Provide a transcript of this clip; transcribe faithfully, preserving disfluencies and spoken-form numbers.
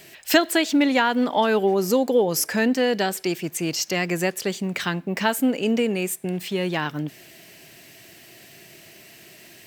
vierzig Milliarden Euro, so groß könnte das Defizit der gesetzlichen Krankenkassen in den nächsten vier Jahren.